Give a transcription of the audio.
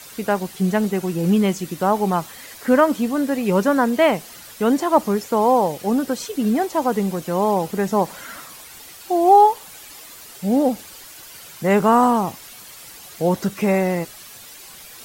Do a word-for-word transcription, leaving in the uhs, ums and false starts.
기도 하고 긴장되고 예민해지기도 하고 막 그런 기분들이 여전한데 연차가 벌써 어느덧 십이 년 차가 된 거죠. 그래서 어? 어? 내가 어떻게